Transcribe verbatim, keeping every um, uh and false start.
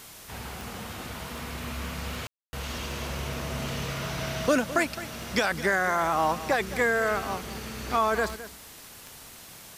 Oh no, break! Good girl, good girl. Oh, that's...